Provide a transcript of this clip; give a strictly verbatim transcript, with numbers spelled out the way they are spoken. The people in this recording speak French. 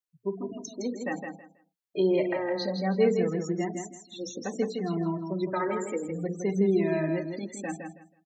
beaucoup Netflix. Et euh, j'ai regardé The Resident. Je ne sais pas si tu en as entendu parler, c'est une bonne série euh, Netflix